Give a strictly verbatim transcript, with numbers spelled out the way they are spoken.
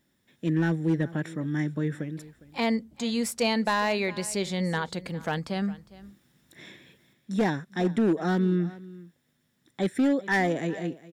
in love with apart from my boyfriend. And do you stand by your decision not to confront him? Yeah, I do. Um, I feel I, I, I